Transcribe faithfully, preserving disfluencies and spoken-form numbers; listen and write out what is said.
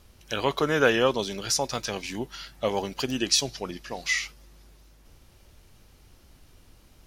Elle reconnaît d'ailleurs dans une récente interview avoir une prédilection pour les planches.